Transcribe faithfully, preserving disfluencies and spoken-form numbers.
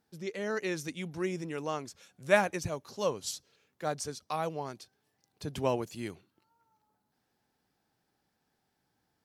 The air is that you breathe in your lungs. That is how close God says, I want to dwell with you.